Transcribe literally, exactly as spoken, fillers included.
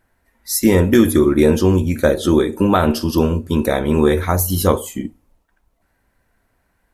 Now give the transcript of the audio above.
现六九年中已改制为公办初中并改名为哈西校区。